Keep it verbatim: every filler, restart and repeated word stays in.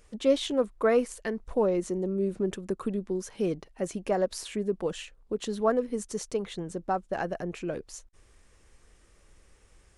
suggestion of grace and poise in the movement of the kudu bull's head as he gallops through the bush, which is one of his distinctions above the other antelopes.